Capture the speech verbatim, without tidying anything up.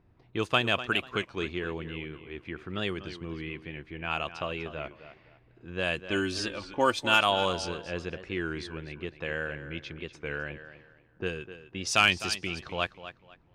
You'll find out pretty quickly here when you, if you're familiar with this movie, even if you're not, I'll tell you the that there's, of course, not all as it, as it appears when they get there and Meacham gets there, and the the scientists being collect